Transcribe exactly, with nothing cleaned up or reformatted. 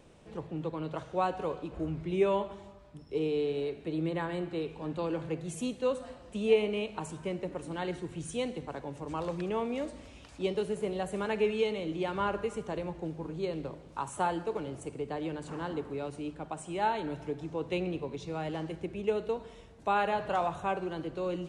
junto con otras cuatro y cumplió eh, primeramente con todos los requisitos, tiene asistentes personales suficientes para conformar los binomios y entonces en la semana que viene, el día martes, estaremos concurriendo a Salto con el Secretario Nacional de Cuidados y Discapacidad y nuestro equipo técnico que lleva adelante este piloto para trabajar durante todo el